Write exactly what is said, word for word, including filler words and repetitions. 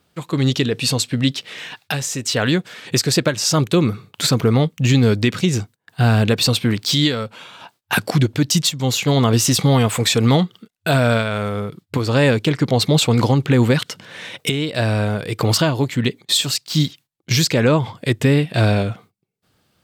communiquer de la puissance publique à ces tiers-lieux. Est-ce que c'est pas le symptôme, tout simplement, d'une déprise euh, de la puissance publique qui, euh, à coup de petites subventions en investissement et en fonctionnement, euh, poserait quelques pansements sur une grande plaie ouverte et, euh, et commencerait à reculer sur ce qui, jusqu'alors, était euh,